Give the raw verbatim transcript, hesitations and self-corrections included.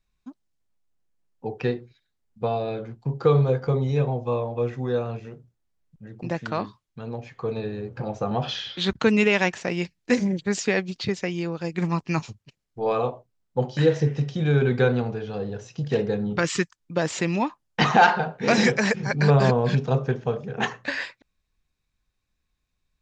Ok. Bah, du coup, comme, comme hier, on va, on va jouer à un jeu. Du coup, D'accord. tu, maintenant, tu connais comment ça marche. Je connais les règles, ça y est. Je suis habituée, ça y est, aux règles maintenant. Voilà. Donc, hier, c'était qui le, le gagnant déjà? Hier, c'est qui qui a gagné? Bah, c'est bah, c'est moi. Non, je te rappelle pas bien.